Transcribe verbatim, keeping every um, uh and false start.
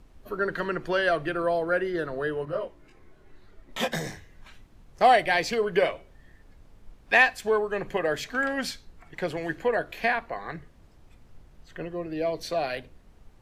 If we're going to come into play, I'll get her all ready, and away we'll go. All right, guys, here we go. That's where we're going to put our screws, because when we put our cap on, it's going to go to the outside.